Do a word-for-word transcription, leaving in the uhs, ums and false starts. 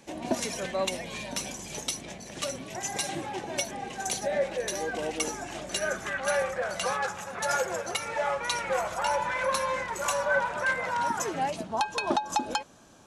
Only for bubbles. That's a nice bubble.